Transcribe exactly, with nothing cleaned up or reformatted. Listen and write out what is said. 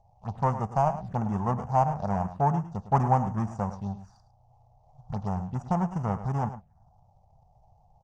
And towards the top, it's going to be a little bit hotter at around forty to forty-one degrees Celsius. Again, these temperatures are pretty important.